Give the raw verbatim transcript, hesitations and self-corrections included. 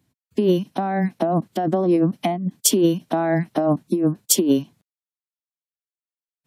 B R O W N T R O U T.